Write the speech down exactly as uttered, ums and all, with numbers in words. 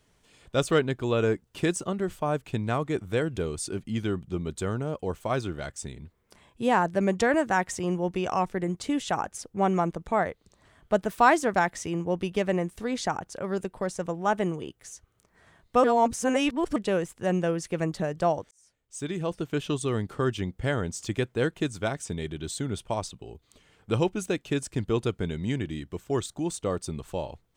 That's right, Nicoletta. Kids under five can now get their dose of either the Moderna or Pfizer vaccine. Yeah, the Moderna vaccine will be offered in two shots, one month apart. But the Pfizer vaccine will be given in three shots over the course of eleven weeks. Both are than those given to adults. City health officials are encouraging parents to get their kids vaccinated as soon as possible. The hope is that kids can build up an immunity before school starts in the fall.